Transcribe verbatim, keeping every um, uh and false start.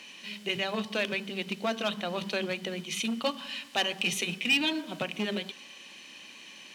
desde agosto del veinte veinticuatro hasta agosto del veinte veinticinco, para que se inscriban a partir de mañana.